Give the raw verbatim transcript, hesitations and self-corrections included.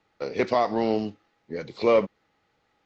a hip hop room, you had the club